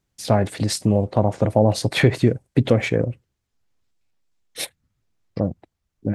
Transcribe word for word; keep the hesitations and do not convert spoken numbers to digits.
İsrail, Filistin o tarafları falan satıyor ediyor. Bir ton şey var. Evet.